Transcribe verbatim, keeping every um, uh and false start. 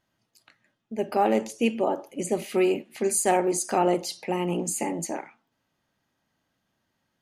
The College Depot is a free, full-service college planning center.